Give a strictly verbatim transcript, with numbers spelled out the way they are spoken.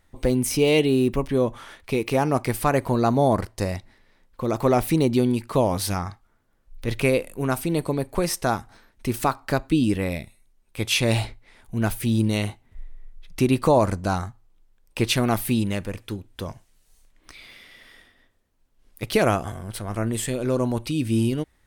pensieri proprio che, che hanno a che fare con la morte, con la, con la fine di ogni cosa, perché una fine come questa ti fa capire che c'è una fine, ti ricorda che c'è una fine per tutto. È chiaro, insomma, avranno i suoi loro motivi,